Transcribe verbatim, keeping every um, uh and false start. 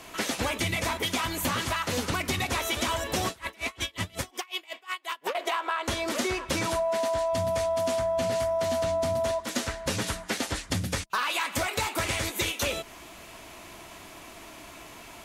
Mwengine kapiga msamba, mwengine kashika ukuta, suga imepanda pa jamani mziki wo. Aya twende kwenye mziki.